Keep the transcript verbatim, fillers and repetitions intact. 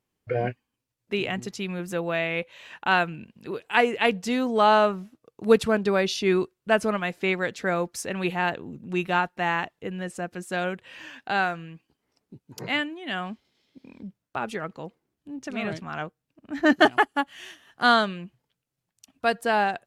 back. The entity moves away. Um, I I do love which one do I shoot? That's one of my favorite tropes, and we had we got that in this episode. Um, and you know, Bob's your uncle. Tomato, right. Tomato. Yeah. um, but uh,